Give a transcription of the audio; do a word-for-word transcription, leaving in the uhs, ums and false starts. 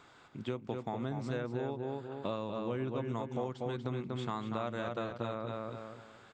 जो परफॉर्मेंस है वो वर्ल्ड कप नॉकआउट्स में एकदम शानदार रहता था।